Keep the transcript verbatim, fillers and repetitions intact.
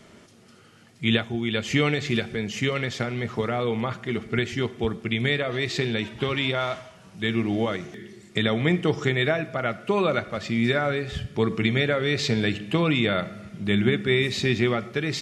Y las jubilaciones y las pensiones han mejorado más que los precios por primera vez en la historia del Uruguay. El aumento general para todas las pasividades, por primera vez en la historia del B P S, lleva tres